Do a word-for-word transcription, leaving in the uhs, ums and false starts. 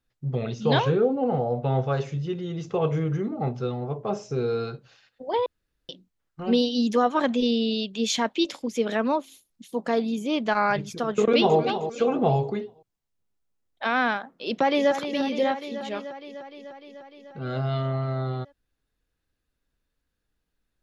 Bon, l'histoire Non? géo, non, non, ben, on va étudier l'hi- l'histoire du, du monde. On va pas se... Ouais. Mais Ouais. il doit avoir des, des chapitres où c'est vraiment f- focalisé dans l'histoire Sur du le pays, Maroc. non? Sur le Maroc, oui. Ah, et pas les autres pays de l'Afrique, genre. Euh,